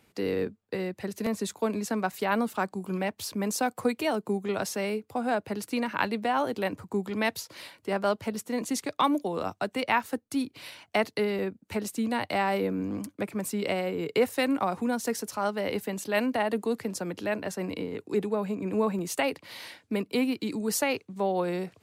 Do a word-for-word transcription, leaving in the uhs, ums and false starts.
øh, palæstinensisk grund ligesom var fjernet fra Google Maps, men så korrigerede Google og sagde, prøv at høre, Palæstina har aldrig været et land på Google Maps. Det har været palæstinensiske områder, og det er fordi, at øh, Palæstina er, øh, hvad kan man sige, af F N, og et hundrede og seksogtredive af F N's lande, der er det godkendt som et land, altså en, et uafhængig, en uafhængig stat, men ikke i U S A, hvor øh,